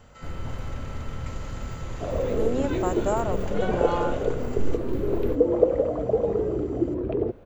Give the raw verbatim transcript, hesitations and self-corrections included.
мне подарок два